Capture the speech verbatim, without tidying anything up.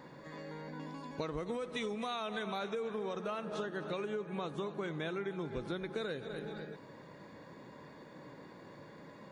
પણ ભગવતી ઉમા અને મહાદેવનું વરદાન છે કે કળયુગમાં જો કોઈ મેલડીનું ભજન કરે